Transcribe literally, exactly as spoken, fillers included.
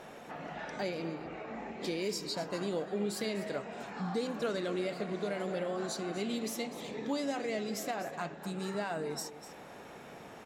Eh, que es, ya te digo, un centro dentro de la unidad ejecutora número once del I B S E, pueda realizar actividades